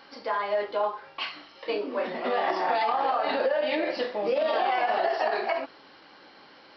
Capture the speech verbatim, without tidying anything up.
To dye her dog pink with it. Oh, that's beautiful. Yeah.